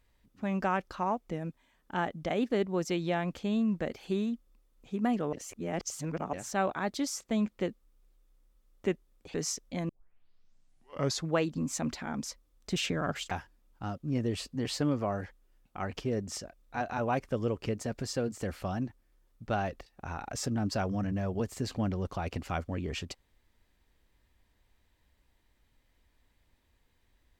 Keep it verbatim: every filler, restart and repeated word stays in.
when God called them. Uh, David was a young king, but he he made a list. Yes. Yeah. So I just think that that he was in us waiting sometimes to share our story. Uh, uh, yeah, there's there's some of our our kids. I, I like the little kids episodes; they're fun. But uh, sometimes I want to know, what's this going to look like in five more years?